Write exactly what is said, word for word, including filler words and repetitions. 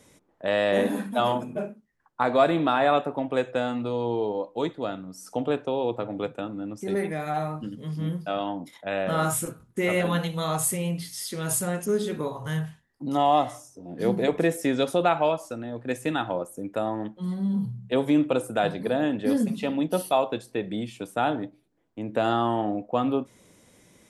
É, então, agora em maio ela tá completando oito anos. Completou ou tá completando, né? Não Que sei. legal. Hum. Uhum. Então, é, Nossa, tá ter um vendo? animal assim de estimação é tudo de bom, né? Nossa, eu, eu preciso. Eu sou da roça, né? Eu cresci na roça. Então, Hum. eu vindo pra cidade grande, eu sentia muita falta de ter bicho, sabe? Então, quando